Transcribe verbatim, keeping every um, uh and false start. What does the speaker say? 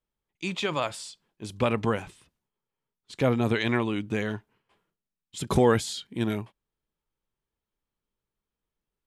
Each of us is but a breath. It's got another interlude there. It's the chorus, you know.